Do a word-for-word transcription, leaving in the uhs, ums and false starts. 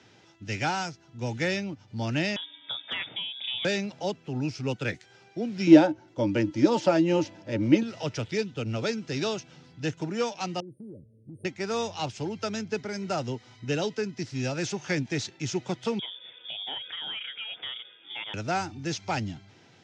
Degas, Gauguin, Monet o Toulouse-Lautrec. Un día, con veintidós años, en mil ochocientos noventa y dos, descubrió Andalucía y se quedó absolutamente prendado de la autenticidad de sus gentes y sus costumbres. La verdad de España.